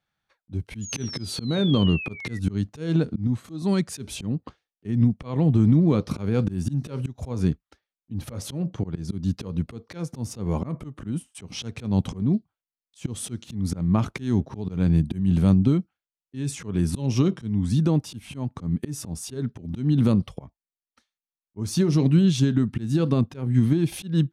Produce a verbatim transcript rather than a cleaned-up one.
Depuis quelques semaines, dans le podcast du Retail, nous faisons exception et nous parlons de nous à travers des interviews croisées. Une façon pour les auditeurs du podcast d'en savoir un peu plus sur chacun d'entre nous, sur ce qui nous a marqué au cours de l'année deux mille vingt-deux et sur les enjeux que nous identifions comme essentiels pour deux mille vingt-trois. Aussi aujourd'hui, j'ai le plaisir d'interviewer Philippe